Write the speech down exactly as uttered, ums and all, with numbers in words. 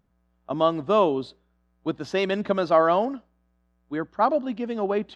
among those with the same income as our own, we are probably giving away